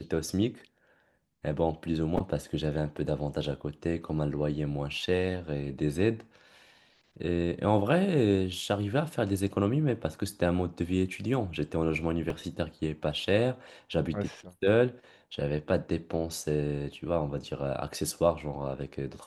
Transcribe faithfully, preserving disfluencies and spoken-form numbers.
j'étais au SMIC. Et bon, plus ou moins parce que j'avais un peu d'avantages à côté, comme un loyer moins cher et des aides. Et, et en vrai, j'arrivais à faire des économies, mais parce que c'était un mode de vie étudiant. J'étais en logement universitaire qui est pas cher, Ouais, j'habitais c'est tout ça. seul, j'avais pas de dépenses, euh, tu vois, on va dire euh, accessoires, genre avec euh, d'autres